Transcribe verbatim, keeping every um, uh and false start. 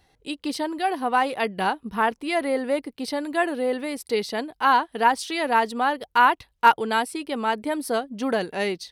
ई किशनगढ़ हवाई अड्डा भारतीय रेलवेक किशनगढ़ रेलवे स्टेशन आ राष्ट्रीय राजमार्ग आठ आ उनासी के माध्यमसँ जुड़ल अछि।